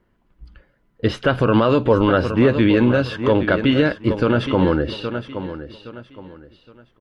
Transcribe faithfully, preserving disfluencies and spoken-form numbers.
Está formado por unas diez viviendas con capilla y zonas comunes.